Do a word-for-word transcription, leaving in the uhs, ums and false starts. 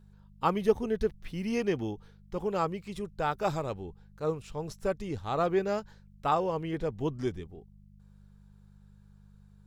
আমি যখন এটা ফিরিয়ে নেব তখন আমি কিছু টাকা হারাব কারণ সংস্থাটি হারাবে না, তাও আমি এটা বদলে দেব।